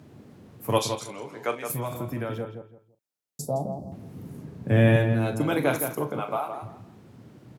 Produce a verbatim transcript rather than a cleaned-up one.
verrassend genoeg. Ik had niet verwacht dat hij daar zou staan. En uh, toen ben ik eigenlijk vertrokken naar Bali.